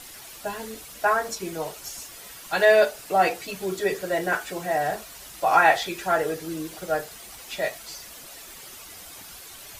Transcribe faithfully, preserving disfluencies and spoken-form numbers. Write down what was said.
ban- Bantu knots. I know, like, people do it for their natural hair, but I actually tried it with weave because I checked